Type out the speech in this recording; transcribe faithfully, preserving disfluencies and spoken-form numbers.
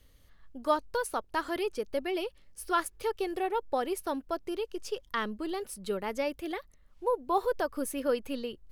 ଗତ ସପ୍ତାହରେ ଯେତେବେଳେ ସ୍ୱାସ୍ଥ୍ୟକେନ୍ଦ୍ରର ପରିସମ୍ପତ୍ତିରେ କିଛି ଆମ୍ବୁଲାନ୍ସ ଯୋଡ଼ାଯାଇଥିଲା, ମୁଁ ବହୁତ ଖୁସି ହୋଇଥିଲି।